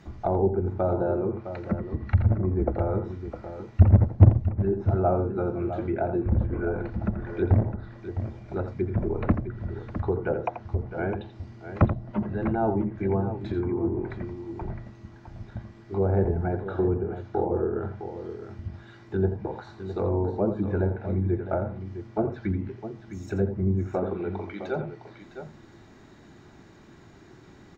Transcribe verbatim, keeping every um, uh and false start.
I'll open the file dialog, file dialog, music files, music files. This allows them to be added to the split box. That's basically what the code does. Code, right? Right. And then now we, we want to, to go ahead and write code for for the lift box. So once we select a music file, once we once we select the music file from the computer,